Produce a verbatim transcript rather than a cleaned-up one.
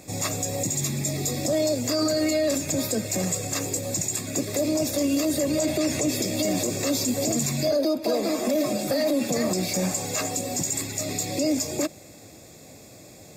В голове пустота, потому что я сама тупо сейчас, тупо сейчас, я тупо, я тупо еще.